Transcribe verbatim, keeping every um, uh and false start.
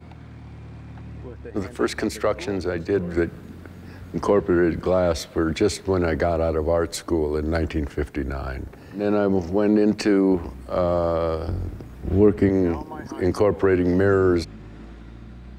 The first constructions I did that incorporated glass were just when I got out of art school in nineteen fifty-nine. Then I went into uh, working, incorporating mirrors.